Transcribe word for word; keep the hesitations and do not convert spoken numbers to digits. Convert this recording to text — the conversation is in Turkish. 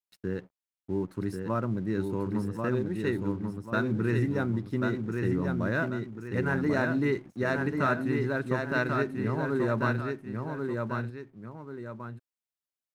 İşte bu turist var mı diye sormamın sebebi şey bu. Ben Brezilyan bikini Brezilyan bayağı. Genelde yerli yerli tatilciler çok tercih etmiyor ama böyle yabancı etmiyor ama böyle yabancı etmiyor ama böyle yabancı